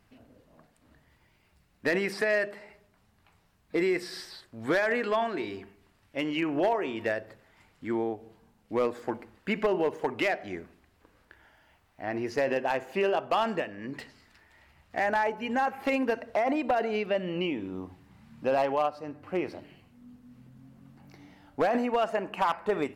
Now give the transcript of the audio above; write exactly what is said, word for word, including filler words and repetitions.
Then he said, it is very lonely, and you worry that you will for, people will forget you. And he said that I feel abandoned, and I did not think that anybody even knew that I was in prison. When he was in captivity,